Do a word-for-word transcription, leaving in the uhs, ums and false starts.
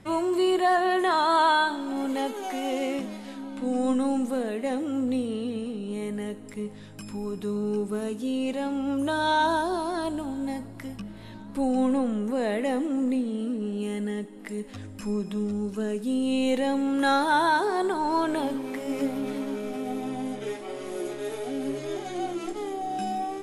விரல் நான் உனக்கு பூணும் வடம் நீ எனக்கு புது வயிரம் நான் உனக்கு பூணும் வடம் நீ எனக்கு புது வயிரம் நான் உனக்கு